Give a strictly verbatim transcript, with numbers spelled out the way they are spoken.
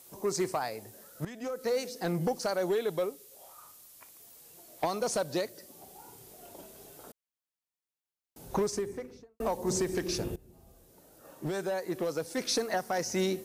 crucified. Videotapes and books are available on the subject crucifixion or crucifixion. Whether it was a fiction, F I C